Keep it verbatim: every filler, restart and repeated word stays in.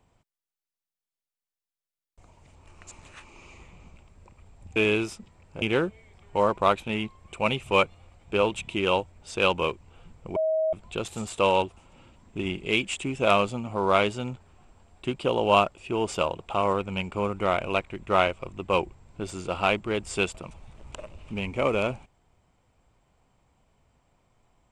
Is a meter or approximately twenty foot bilge keel sailboat. We have just installed the H two thousand Horizon two kilowatt fuel cell to power the Minn Kota dry electric drive of the boat. This is a hybrid system. Minn Kota